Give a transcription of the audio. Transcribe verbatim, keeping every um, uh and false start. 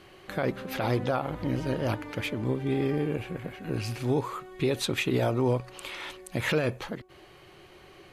Jak frajda, jak to się mówi, z dwóch pieców się jadło chleb.